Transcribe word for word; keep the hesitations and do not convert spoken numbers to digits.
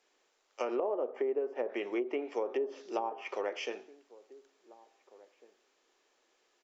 A lot of traders have been waiting for this large correction.